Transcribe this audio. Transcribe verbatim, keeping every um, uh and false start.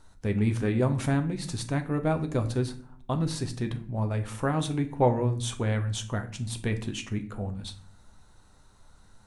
They leave their young families to stagger about the gutters unassisted while they frowsily quarrel and swear and scratch and spit at street corners.